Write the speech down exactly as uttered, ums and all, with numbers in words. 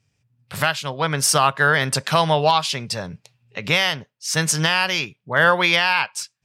Professional women's soccer in Tacoma, Washington. Again, Cincinnati, where are we at?